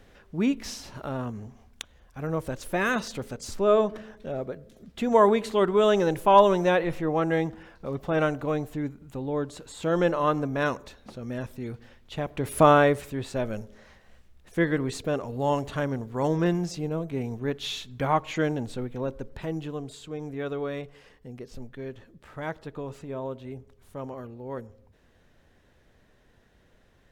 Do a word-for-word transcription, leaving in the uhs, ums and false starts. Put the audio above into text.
weeks. Um, I don't know if that's fast or if that's slow, uh, but two more weeks, Lord willing, and then following that, if you're wondering, uh, we plan on going through the Lord's Sermon on the Mount, so Matthew chapter five through seven. Figured we spent a long time in Romans, you know, getting rich doctrine, and so we can let the pendulum swing the other way and get some good practical theology from our Lord.